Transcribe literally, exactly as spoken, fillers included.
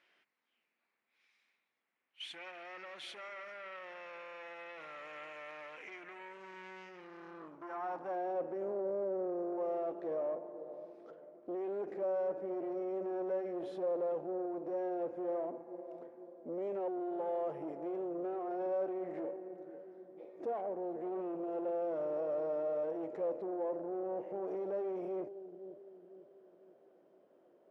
سأل سائل بعذاب واقع للكافرين ليس له دافع من الله ذي المعارج تعرج الملائكة والروح إليه